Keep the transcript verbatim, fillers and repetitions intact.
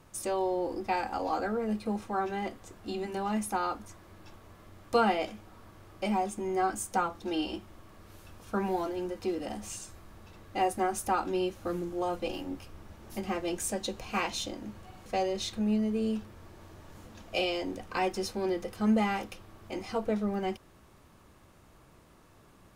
Still got a lot of ridicule from it, even though I stopped. But it has not stopped me from wanting to do this. It has not stopped me from loving and having such a passion for the fetish community. And I just wanted to come back and help everyone I can.